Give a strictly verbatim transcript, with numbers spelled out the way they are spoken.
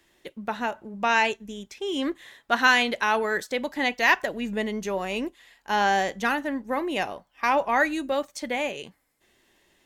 by the team behind our Stable Connect app that we've been enjoying, uh, Jonathan, Romeo. How are you both today?